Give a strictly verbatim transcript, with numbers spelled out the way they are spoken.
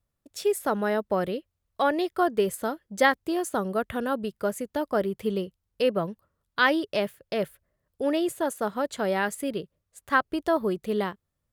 କିଛି ସମୟ ପରେ, ଅନେକ ଦେଶ ଜାତୀୟ ସଙ୍ଗଠନ ବିକଶିତ କରିଥିଲେ ଏବଂ ଆଇ.ଏଫ୍.ଏଫ୍. ଉଣେଇଶଶହ ଛୟାଅଶୀରେ ସ୍ଥାପିତ ହୋଇଥିଲା ।